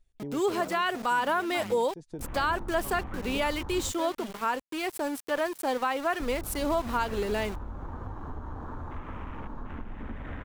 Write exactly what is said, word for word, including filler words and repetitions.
दू हजार बारह में ओ स्टार प्लसक रियलिटी शोक भारतीय संस्करण सर्वाइवर में सेहो भाग लेलनि।